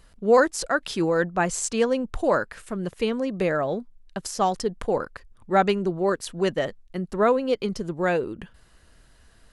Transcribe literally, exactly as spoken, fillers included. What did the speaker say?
Warts are cured by stealing pork from the family barrel of salted pork, rubbing the warts with it, and throwing it into the road.